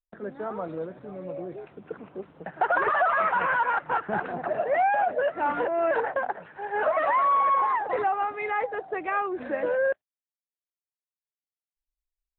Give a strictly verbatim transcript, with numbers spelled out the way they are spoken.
לשם, אני הולך עם המדריך. חמוד. אני לא מאמינה את הצגה הוא עושה.